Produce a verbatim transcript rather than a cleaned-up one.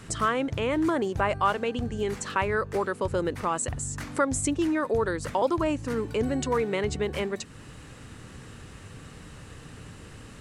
time and money by automating the entire order fulfillment process. From syncing your orders all the way through inventory management and return.